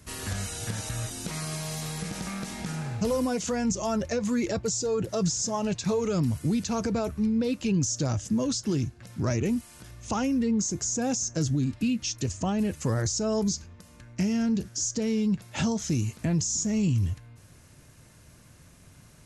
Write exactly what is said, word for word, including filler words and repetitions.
Hello, my friends. On every episode of Sonitotum, we talk about making stuff, mostly writing, finding success as we each define it for ourselves, and staying healthy and sane.